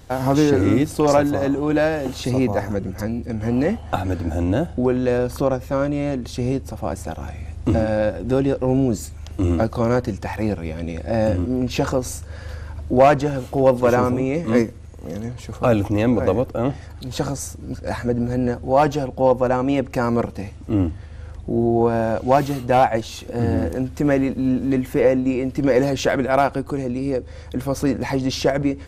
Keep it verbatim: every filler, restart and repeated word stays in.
هذه الصورة الأولى الشهيد أحمد مهنا أحمد مهنا والصورة الثانية الشهيد صفاء السراي. آه ذولي رموز أيقونات التحرير يعني آه من شخص واجه القوى الظلامية. أي يعني شوف آه الاثنين بالضبط. أه من شخص أحمد مهنا واجه القوى الظلامية بكاميرته وواجه داعش، آه انتمى للفئة اللي انتمى لها الشعب العراقي كلها اللي هي الفصيل الحشد الشعبي